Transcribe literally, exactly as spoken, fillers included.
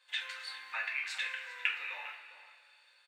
but instead to the Lord.